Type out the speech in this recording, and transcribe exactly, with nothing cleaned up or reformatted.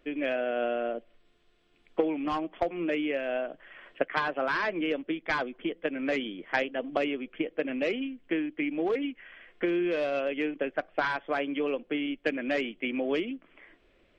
គឺគោលបំណងធំនៃសិក្ខាសាលានិយាយអំពីការវិភាគទិន្នន័យហើយដើម្បីវិភាគទិន្នន័យគឺទីមួយគឺយើងទៅសិក្សាស្វែងយល់អំពីទិន្នន័យទីមួយ